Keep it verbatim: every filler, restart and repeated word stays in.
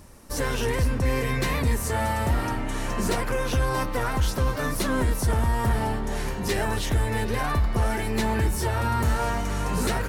Вся жизнь переменится, закружила так, что танцуется. Девочка медляк, парень улица.